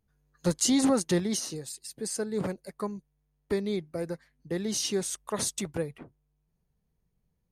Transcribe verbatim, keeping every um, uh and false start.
The cheese was delicious, especially when accompanied by the delicious crusty bread.